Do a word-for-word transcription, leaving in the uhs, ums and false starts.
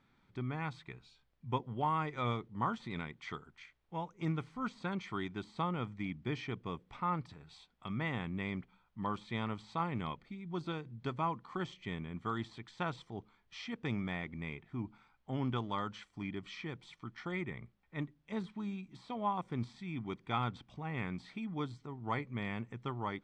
Damascus. But why a Marcionite church? Well, in the first century, the son of the bishop of Pontus, a man named Marcion of Sinope, he was a devout Christian and very successful shipping magnate who owned a large fleet of ships for trading. And as we so often see with God's plans, he was the right man at the right